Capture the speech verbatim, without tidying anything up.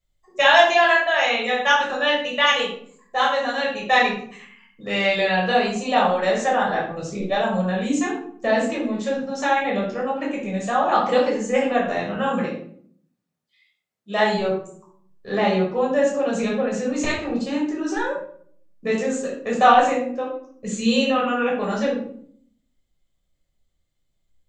Ya me estoy hablando de, yo estaba pensando en el Titanic, estaba pensando en el Titanic de Leonardo da Vinci, la obra esa, la, la conocida, la Mona Lisa. Sabes que muchos no saben el otro nombre que tiene esa obra, o creo que ese sí es el verdadero nombre. La, Gio- la Gioconda es conocida con ese nombre, y sabe que mucha gente no sabe. De hecho, es- estaba haciendo, sí, no, no, no la conocen.